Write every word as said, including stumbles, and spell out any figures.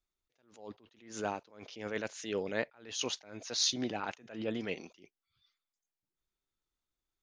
È talvolta utilizzato anche in relazione alle sostanze assimilate dagli alimenti.